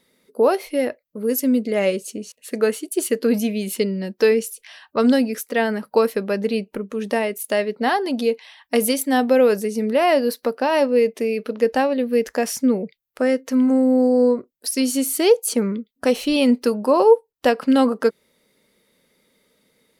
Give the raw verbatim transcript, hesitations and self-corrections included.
кофе вы замедляетесь. Согласитесь, это удивительно. То есть во многих странах кофе бодрит, пробуждает, ставит на ноги, а здесь наоборот заземляет, успокаивает и подготавливает ко сну. Поэтому в связи с этим кофеин to go так много, как